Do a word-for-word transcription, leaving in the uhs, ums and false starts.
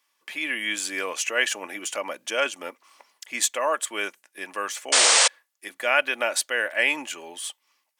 Peter uses the illustration when he was talking about judgment. He starts with, in verse four, if God did not spare angels